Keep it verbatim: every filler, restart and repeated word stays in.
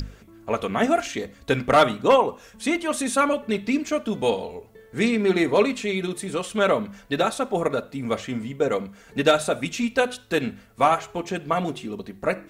Ale to najhoršie, ten pravý gól, cítil si samotný tým, čo tu bol. Vy, milí voliči idúci so Smerom, nedá sa pohrdať tým vašim výberom. Nedá sa vyčítať ten váš počet mamutí, lebo tí pred,